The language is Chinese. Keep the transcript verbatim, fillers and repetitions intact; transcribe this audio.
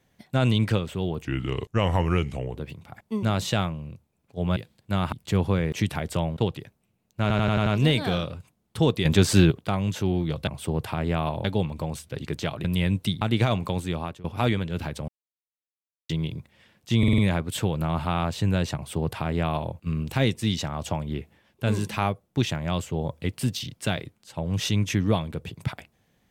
那宁可说我觉得让他们认同我的品牌、嗯、那像我们那就会去台中拓点，那那那那那个拓点就是当初有讲说他要带过我们公司的一个教练，年底他离开我们公司以后，他就他原本就是台中经营经营也还不错，然后他现在想说他要嗯，他也自己想要创业，但是他不想要说哎、欸、自己再重新去 run 一个品牌，